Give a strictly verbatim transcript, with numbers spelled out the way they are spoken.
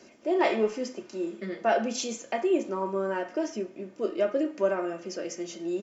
then like it will feel sticky but which is I think is normal lah because you you put you're putting product on your face what essentially